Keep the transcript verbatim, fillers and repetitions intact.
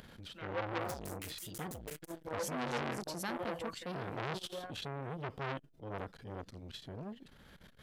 işte yazılan eskiden aslında yazı çizen pek çok şey var. İşini yapay olarak yaratılmış şeyler.